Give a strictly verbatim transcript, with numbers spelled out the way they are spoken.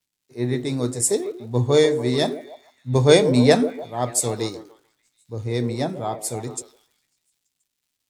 editing వచ్చేసి bohemian bohemian Rhapsody bohemian Rhapsody